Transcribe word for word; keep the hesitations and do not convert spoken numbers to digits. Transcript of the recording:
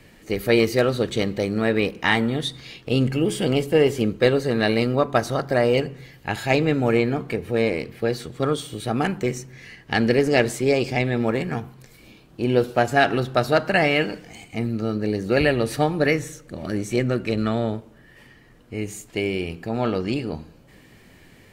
Se falleció a los ochenta y nueve años e incluso en este de Sin pelos en la lengua pasó a traer a Jaime Moreno, que fue, fue su, fueron sus amantes, Andrés García y Jaime Moreno, y los, pasa, los pasó a traer en donde les duele a los hombres, como diciendo que no, este, ¿cómo lo digo?